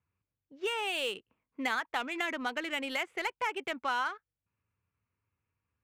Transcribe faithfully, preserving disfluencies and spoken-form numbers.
ஏ! நான் தமிழ்நாடு மகளிர் அணில செலக்ட் ஆகிட்டேன்பா!